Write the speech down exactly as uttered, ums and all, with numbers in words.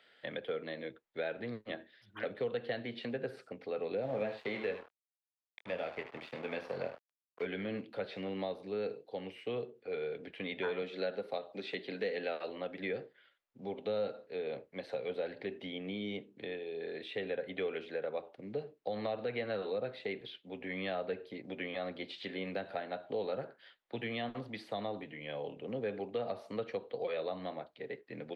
Mehmet örneğini verdin ya. Hı. Tabii ki orada kendi içinde de sıkıntılar oluyor ama ben şeyi de merak ettim şimdi mesela. Ölümün kaçınılmazlığı konusu bütün ideolojilerde farklı şekilde ele alınabiliyor. Burada mesela özellikle dini şeylere, ideolojilere baktığımda onlarda genel olarak şeydir. Bu dünyadaki, bu dünyanın geçiciliğinden kaynaklı olarak bu dünyanın bir sanal bir dünya olduğunu ve burada aslında çok da oyalanmamak gerektiğini,